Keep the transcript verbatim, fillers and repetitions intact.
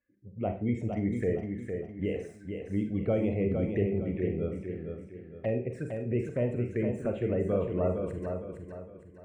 like recently we said, we said yes, yes, we, we're going ahead, going we're definitely doing this. And it's just the expansive thing, such a labor of love, love, love, love.